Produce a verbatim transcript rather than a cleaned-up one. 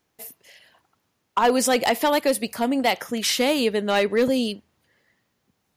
I was like, I felt like I was becoming that cliche, even though I really